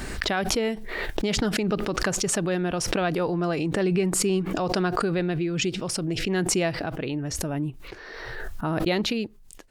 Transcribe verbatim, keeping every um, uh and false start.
Čaute, v dnešnom Finbot podcaste sa budeme rozprávať o umelej inteligencii, o tom, ako ju vieme využiť v osobných financiách a pri investovaní. Janči,